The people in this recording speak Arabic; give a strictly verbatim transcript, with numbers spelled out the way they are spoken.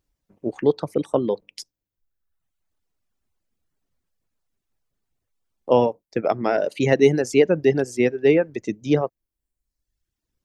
واخلطها في الخلاط. اه تبقى ما فيها دهنة زيادة، الدهنة الزيادة ديت بتديها.